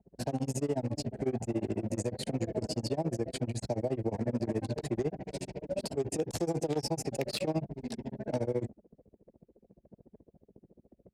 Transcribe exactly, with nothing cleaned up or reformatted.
réaliser un petit peu des, des actions du quotidien, des actions du travail, voire même de la vie privée. Je trouvais très, très intéressant cette action euh,